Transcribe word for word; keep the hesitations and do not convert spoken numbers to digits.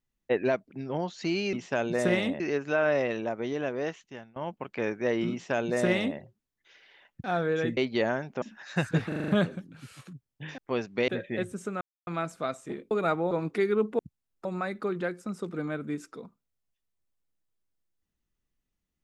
Eh, la, no, sí, y sale, ¿Sí? es la de La Bella y la Bestia, ¿no? Porque de ahí Mm, ¿Sí? sale A ver, sí, ahí. ella, entonces, Sí. pues ve, Te- sí. Esta es una más fácil. ¿Grabó con qué grupo grabó Michael Jackson su primer disco?